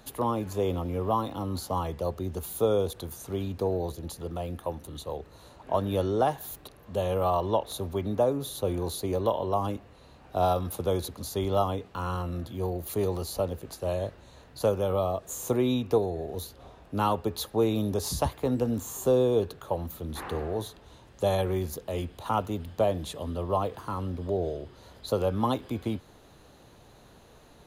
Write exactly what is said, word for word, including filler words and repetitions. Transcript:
strides in, on your right-hand side, there'll be the first of three doors into the main conference hall. On your left, there are lots of windows, so you'll see a lot of light um, for those who can see light, and you'll feel the sun if it's there. So there are three doors. Now, between the second and third conference doors, there is a padded bench on the right-hand wall. So there might be people